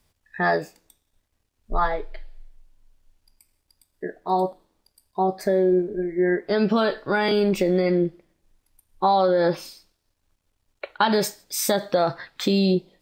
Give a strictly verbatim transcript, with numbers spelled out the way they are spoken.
has like your auto, your input range, and then all this. I just set the key